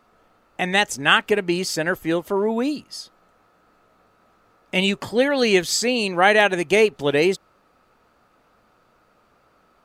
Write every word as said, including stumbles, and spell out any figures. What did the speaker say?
And that's not going to be center field for Ruiz. And you clearly have seen right out of the gate, Blades,